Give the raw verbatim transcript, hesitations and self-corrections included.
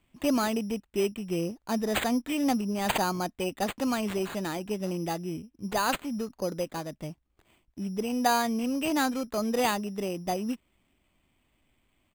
ಆಯ್ಕೆ ಮಾಡಿದ್ದ ಕೇಕಿಗೆ ಅದರ ಸಂಕೀರ್ಣ ವಿನ್ಯಾಸ ಮತ್ತು ಕಸ್ಟಮೈಸೇಷನ್ ಆಯ್ಕೆಗಳಿಂದಾಗಿ ಜಾಸ್ತಿ ದುಡ್ಡು ಕೊಡಬೇಕಾಗತ್ತೆ. ಇದರಿಂದ ನಿಮಗೇನಾದರೂ ತೊಂದರೆ ಆಗಿದ್ರೆ ದಯವಿಟ್ಟು